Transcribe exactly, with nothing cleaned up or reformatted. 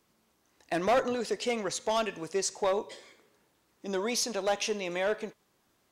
And Martin Luther King responded with this quote: "In the recent election, the American